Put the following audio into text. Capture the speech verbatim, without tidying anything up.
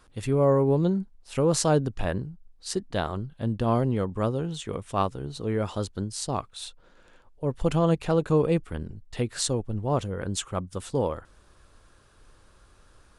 If you are a woman, throw aside the pen, sit down, and darn your brother's, your father's, or your husband's socks. Or put on a calico apron, take soap and water, and scrub the floor.